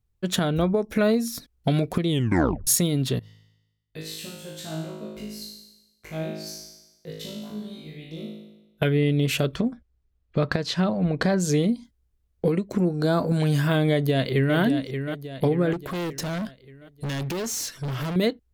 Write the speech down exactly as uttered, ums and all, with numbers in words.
Kya Nobel Prize omu kurinda obusingye. Ekicuncu kya Nobel Prize eky'enkumi ibiri abiri n'ishatu bakakiha omukazi orikuruga omu ihanga rya Iran ou barikweta Narges Mohammed.